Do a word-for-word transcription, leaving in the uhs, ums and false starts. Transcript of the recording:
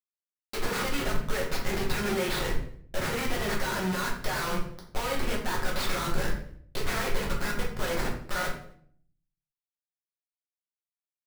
A city of grit and determination. A city that has gotten knocked down, only to get back up stronger. Detroit is the perfect place for